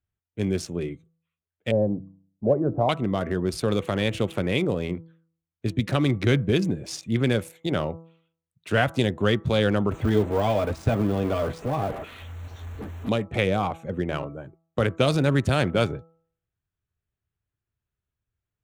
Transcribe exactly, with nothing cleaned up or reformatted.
in this league. And what you're talking about here with sort of the financial finagling is becoming good business, even if, you know, drafting a great player, number three overall at a seven million dollars slot might pay off every now and then, but it doesn't every time, does it?